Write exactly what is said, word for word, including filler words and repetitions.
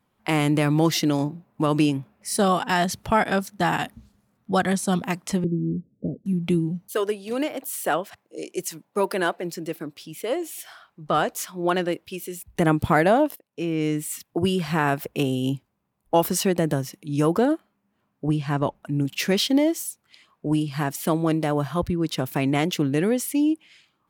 and their emotional well-being. So as part of that, what are some activities that you do? So the unit itself, it's broken up into different pieces. But one of the pieces that I'm part of is we have a officer that does yoga. We have a nutritionist. We have someone that will help you with your financial literacy.